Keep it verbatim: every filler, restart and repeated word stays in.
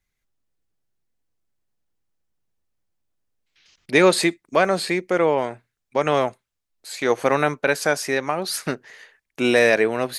Digo, sí, bueno, sí, pero bueno, si yo fuera una empresa así de mouse, le daría una opción